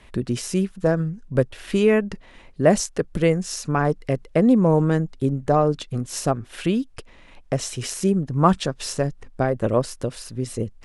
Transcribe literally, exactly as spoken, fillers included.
to deceive them, but feared lest the prince might at any moment indulge in some freak, as he seemed much upset by the Rostovs' visit.